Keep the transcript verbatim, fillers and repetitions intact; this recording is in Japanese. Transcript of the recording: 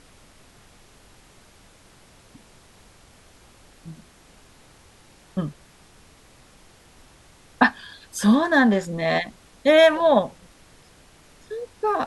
うん。あ、そうなんですね。えー、もう、そっか。